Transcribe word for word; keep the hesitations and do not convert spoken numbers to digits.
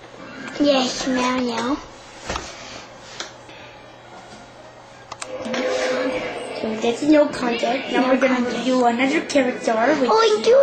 Yes, meow meow. So that's no contact. Now no we're gonna contact. do another character. Which oh, I do.